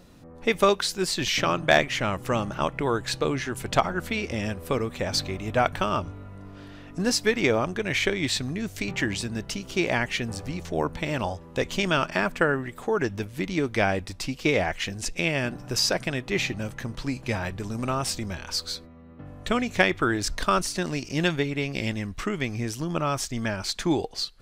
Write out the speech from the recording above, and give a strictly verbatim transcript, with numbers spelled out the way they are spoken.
Hey folks, this is Sean Bagshaw from Outdoor Exposure Photography and Photo Cascadia dot com. In this video I'm going to show you some new features in the T K Actions V four panel that came out after I recorded the video guide to T K Actions and the second edition of Complete Guide to Luminosity Masks. Tony Kuiper is constantly innovating and improving his luminosity mask tools.